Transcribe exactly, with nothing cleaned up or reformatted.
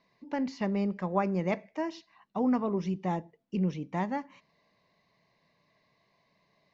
Un pensament que guanya adeptes a una velocitat inusitada